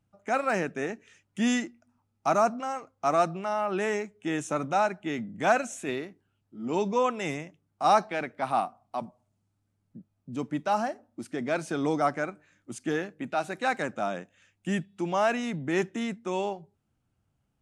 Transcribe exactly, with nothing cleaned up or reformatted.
कर रहे थे कि आराधना आराधनालय के सरदार के घर से लोगों ने आकर कहा, अब जो पिता है उसके घर से लोग आकर उसके पिता से क्या कहता है कि तुम्हारी बेटी तो